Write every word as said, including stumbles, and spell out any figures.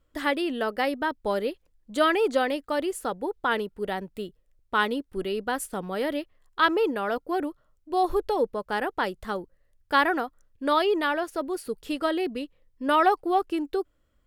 ଧାଡ଼ି ଲଗାଇବା ପରେ ଜଣେ ଜଣେ କରି ସବୁ ପାଣି ପୂରାନ୍ତି, ପାଣି ପୂରେଇବା ସମୟରେ ଆମେ ନଳକୂଅରୁ ବହୁତ ଉପକାର ପାଇଥାଉ, କାରଣ ନଈନାଳ ସବୁ ଶୁଖିଗଲେ ବି ନଳକୂଅ କିନ୍ତୁ